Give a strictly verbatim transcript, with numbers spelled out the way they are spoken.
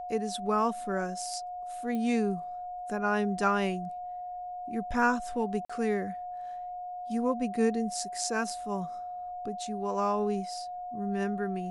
It is well for us, for you, that I am dying. Your path will be clear. You will be good and successful, but you will always remember me.